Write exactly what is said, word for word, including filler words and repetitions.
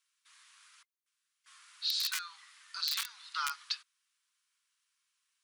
So, assume that